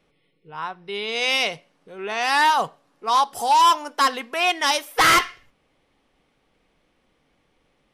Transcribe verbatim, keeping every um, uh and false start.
รับดีเร็วๆรอพองตัดริบบิ้นหน่อยสัตว์